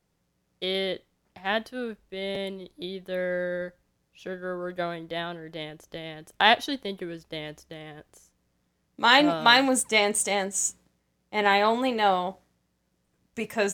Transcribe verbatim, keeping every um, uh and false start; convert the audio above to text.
it had to have been either Sugar We're Going Down or Dance Dance. I actually think it was Dance Dance. Mine, uh, mine was Dance Dance, and I only know because